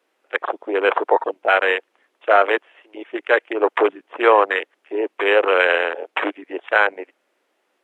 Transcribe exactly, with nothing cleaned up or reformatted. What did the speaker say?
su cui adesso può contare Chavez, significa che l'opposizione, che per eh, più di dieci anni